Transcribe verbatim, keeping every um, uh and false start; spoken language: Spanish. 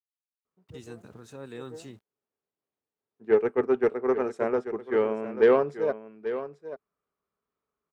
Sí, Santa Rosa de León, sí. Yo recuerdo, yo recuerdo Yo cuando estaba en la recuerdo, yo recuerdo cuando estaba en excursión la de once, excursión de once.